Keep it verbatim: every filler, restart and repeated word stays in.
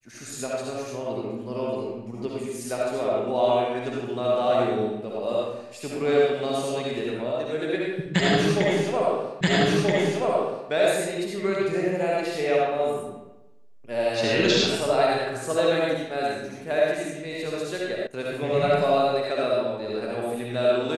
şu silahçıdan şunu alalım, bunları alalım. Burada bir silahçı var, bu A V M'de bunlar daha iyi oldu falan. İşte buraya bundan sonra gidelim falan. Böyle bir konuşma oluştu ama, konuşma oluştu ama ben senin için böyle direkt herhalde şey yapmazdım. Ee, şey kısala, aynen kısala hemen gitmezdim. Çünkü herkes gitmeye çalışacak ya. Trafik olarak falan ne kadar olmalı ya da hani o filmlerde oluyor